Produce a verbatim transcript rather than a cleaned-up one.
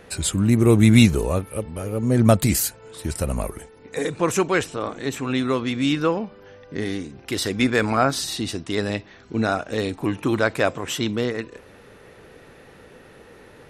Es un libro vivido. Hágame el matiz, si es tan amable. Eh, por supuesto, es un libro vivido, eh, que se vive más si se tiene una eh, cultura que aproxime